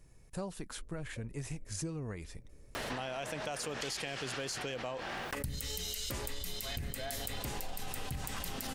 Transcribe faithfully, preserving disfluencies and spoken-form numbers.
Self-expression is exhilarating. And I, I think that's what this camp is basically about.